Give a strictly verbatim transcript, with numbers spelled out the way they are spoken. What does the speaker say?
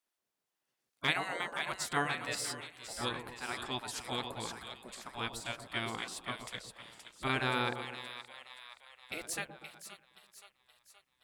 I don't remember what started this book that I call the Skull Quote, which a couple episodes ago I spoke to. But, uh, it's a,